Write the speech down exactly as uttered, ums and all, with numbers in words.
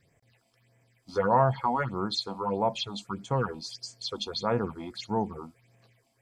There are, however, several options for tourists, such as Either Beats Rover.